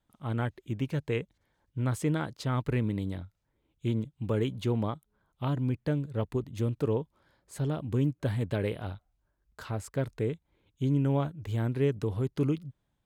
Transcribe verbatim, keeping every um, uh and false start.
ᱟᱱᱟᱴ ᱤᱫᱤ ᱠᱟᱛᱮ ᱱᱟᱥᱮᱱᱟᱜ ᱪᱟᱯ ᱨᱮ ᱢᱤᱱᱟᱹᱧᱟ ᱾ ᱤᱧ ᱵᱟᱹᱲᱤᱡ ᱡᱚᱢᱟᱜ ᱟᱨ ᱢᱤᱫᱴᱟᱝ ᱨᱟᱹᱯᱩᱫ ᱡᱚᱱᱛᱨᱚ ᱥᱟᱞᱟᱜ ᱵᱟᱹᱧ ᱛᱟᱦᱮᱸ ᱫᱟᱲᱮᱭᱟᱜᱼᱟ, ᱠᱷᱟᱥ ᱠᱟᱨᱛᱮ ᱤᱧ ᱱᱚᱶᱟ ᱫᱷᱮᱭᱟᱱ ᱨᱮ ᱫᱚᱦᱚᱭ ᱛᱩᱞᱩᱡ ᱾